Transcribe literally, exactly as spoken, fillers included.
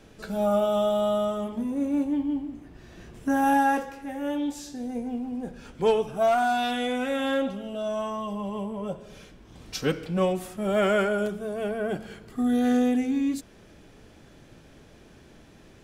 Coming that can sing both high and low. Trip no further, pretty